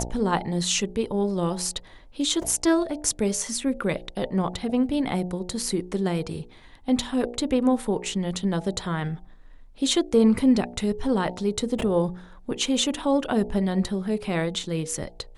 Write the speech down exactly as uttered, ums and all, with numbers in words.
politeness should be all lost, he should still express his regret at not having been able to suit the lady, and hope to be more fortunate another time. He should then conduct her politely to the door, which he should hold open until her carriage leaves it.